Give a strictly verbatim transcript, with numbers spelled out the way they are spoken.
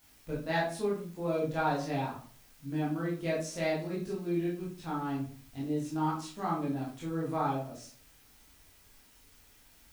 But that sort of glow dies out. Memory gets sadly diluted with time and is not strong enough to revive us.